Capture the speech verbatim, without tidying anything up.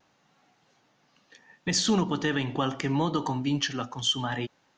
Nessuno poteva in qualche modo convincerlo a consumare